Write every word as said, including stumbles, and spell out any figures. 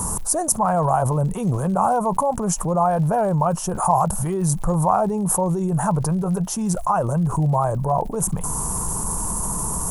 Since my arrival in England, I have accomplished what I had very much at heart, viz. Providing for the inhabitant of the Cheese Island whom I had brought with me.